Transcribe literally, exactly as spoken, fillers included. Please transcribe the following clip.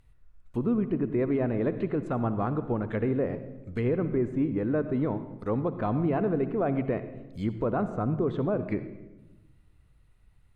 புது வீட்டுக்கு தேவையான எலக்ட்ரிக்கல் சாமான் வாங்க போன கடையில் பேரம் பேசி எல்லாத்தையும் ரொம்ப கம்மியான விலைக்கு வாங்கிட்டேன். இப்போதான் சந்தோஷமா இருக்கு.